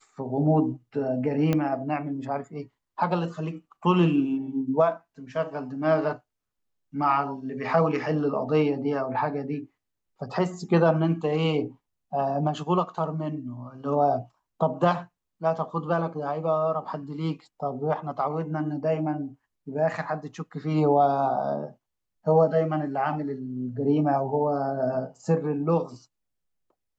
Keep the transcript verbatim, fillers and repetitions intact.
في غموض جريمه، بنعمل مش عارف ايه، حاجه اللي تخليك طول الوقت مشغل دماغك مع اللي بيحاول يحل القضيه دي او الحاجه دي، فتحس كده ان انت ايه آه مشغول اكتر منه، اللي هو طب ده لا، طب خد بالك ده هيبقى اقرب حد ليك، طب احنا اتعودنا ان دايما يبقى اخر حد تشك فيه هو هو دايما اللي عامل الجريمه او هو سر اللغز.